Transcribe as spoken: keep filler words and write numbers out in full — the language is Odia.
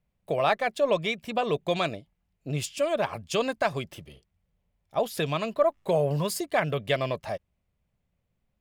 କଳା କାଚ ଲଗେଇଥିବା ଲୋକମାନେ ନିଶ୍ଚୟ ରାଜନେତା ହୋଇଥିବେ, ଆଉ ସେମାନଙ୍କର କୌଣସି କାଣ୍ଡଜ୍ଞାନ ନଥାଏ।